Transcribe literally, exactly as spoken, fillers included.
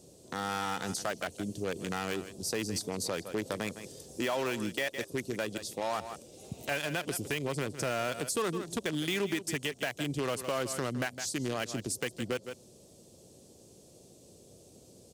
uh, and straight back into it. You know, the season's gone so quick. I think the older you get, the quicker they just fly. And, and that was the thing, wasn't it? Uh, it sort of took a little bit to get back into it, I suppose, from a match simulation perspective. But